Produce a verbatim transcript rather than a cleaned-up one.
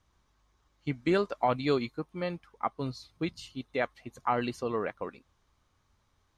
He built audio equipment upon which he taped his early solo recordings.